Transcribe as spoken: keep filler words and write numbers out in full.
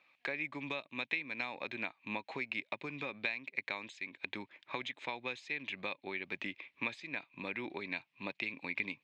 ꯀꯔꯤꯒꯨꯝꯕ ꯃꯇꯩ ꯃꯅꯥꯎ ꯑꯗꯨꯅ ꯃꯈꯣꯏꯒꯤ ꯑꯄꯨꯟꯕ ꯕꯦꯡꯛ ꯑꯦꯀꯥꯎꯟꯠꯁꯤꯡ ꯑꯗꯨ ꯍꯧꯖꯤꯛ ꯐꯥꯎꯕ ꯁꯦꯝꯗ꯭ꯔꯤꯕ ꯑꯣꯏꯔꯕꯗꯤ ꯃꯁꯤꯅ ꯃꯔꯨ ꯑꯣꯏꯅ ꯃꯇꯦꯡ ꯑꯣꯏꯒꯅꯤ꯫